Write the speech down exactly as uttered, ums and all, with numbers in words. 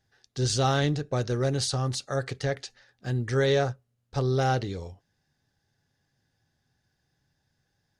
designed by the Renaissance architect Andrea Palladio.